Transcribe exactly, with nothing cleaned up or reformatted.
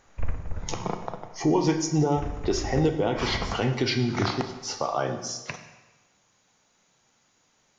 Vorsitzender des Hennebergisch-Fränkischen Geschichtsvereins.